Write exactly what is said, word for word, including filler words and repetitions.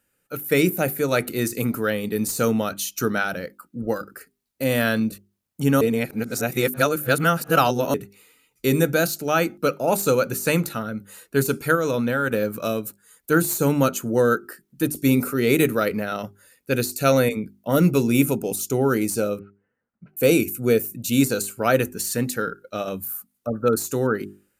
faith, I feel like, is ingrained in so much dramatic work. And, you know, in the best light, but also at the same time, there's a parallel narrative of there's so much work that's being created right now that is telling unbelievable stories of faith with Jesus right at the center of, of those stories.